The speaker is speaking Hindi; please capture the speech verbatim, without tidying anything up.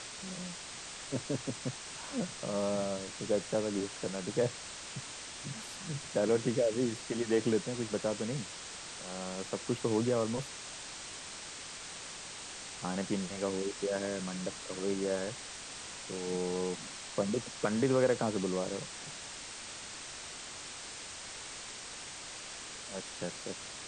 कुछ अच्छा सा गिफ्ट करना, ठीक है। चलो ठीक है, अभी इसके लिए देख लेते हैं कुछ बचा तो नहीं। आ, सब कुछ तो हो गया ऑलमोस्ट। खाने पीने का हो गया है, मंडप का हो ही गया है। तो पंडित पंडित वगैरह कहाँ से बुलवा रहे हो? अच्छा अच्छा।